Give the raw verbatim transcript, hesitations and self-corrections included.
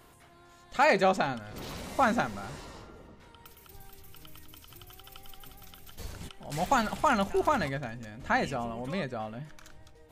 他也交闪了，换闪吧。我们换换了互换了一个闪现，他也交了，我们也交了。